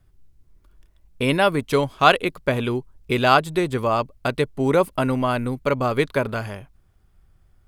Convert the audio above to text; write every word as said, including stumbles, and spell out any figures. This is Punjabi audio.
ਇਨ੍ਹਾਂ ਵਿੱਚੋਂ ਹਰ ਇੱਕ ਪਹਿਲੂ ਇਲਾਜ ਦੇ ਜਵਾਬ ਅਤੇ ਪੂਰਵ ਅਨੁਮਾਨ ਨੂੰ ਪ੍ਰਭਾਵਿਤ ਕਰਦਾ ਹੈ।